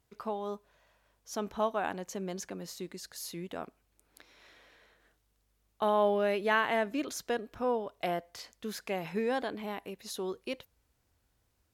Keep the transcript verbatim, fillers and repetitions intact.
kåret som pårørende til mennesker med psykisk sygdom. Og jeg er vildt spændt på, at du skal høre den her episode et.